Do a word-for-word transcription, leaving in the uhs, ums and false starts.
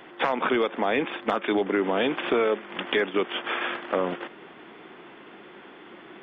ცალმხრივად მაინც, ნაწილობრივ მაინც, კერძოდ